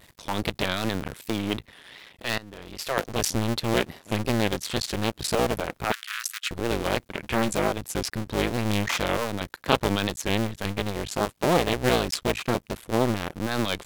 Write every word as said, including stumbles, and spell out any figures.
clunk it down in their feed, and uh, you start listening to it, thinking that it's just an episode of that podcast that you really like, but it turns out it's this completely new show, and like a couple minutes in, you're thinking to yourself, boy, they really switched up the format, and then like